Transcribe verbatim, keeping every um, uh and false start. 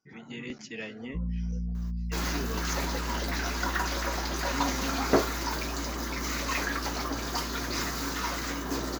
bigerekeranye yabyubatse n'inkingi